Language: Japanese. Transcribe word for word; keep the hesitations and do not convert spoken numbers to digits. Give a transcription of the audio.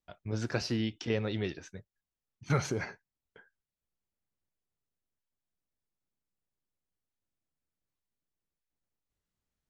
あ難しい系のイメージですね。そうですね。